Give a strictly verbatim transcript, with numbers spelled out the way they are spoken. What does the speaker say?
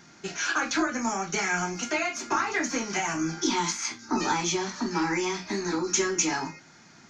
I tore them all down because they had spiders in them. Yes, Elijah, Amaria, and little Jojo.